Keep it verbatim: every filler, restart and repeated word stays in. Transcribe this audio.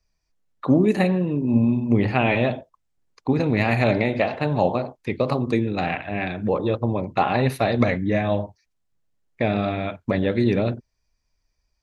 Cuối tháng mười hai á, cuối tháng mười hai hay là ngay cả tháng một á, thì có thông tin là à, Bộ Giao thông Vận tải phải bàn giao, à, bàn giao cái gì đó,